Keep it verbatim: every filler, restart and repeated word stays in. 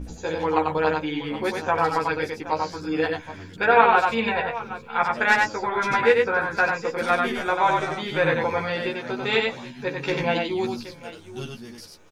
essere collaborativi, questa è una cosa che ti posso dire, però alla fine apprezzo quello che mi hai detto, nel senso che la, la voglio vivere come mi hai detto te, perché mi aiuti.